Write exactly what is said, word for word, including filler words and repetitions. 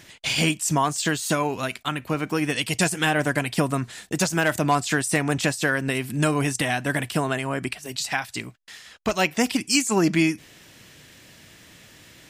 hates monsters so like unequivocally that it doesn't matter, they're going to kill them. It doesn't matter if the monster is Sam Winchester and they know his dad, they're going to kill him anyway because they just have to. But like they could easily be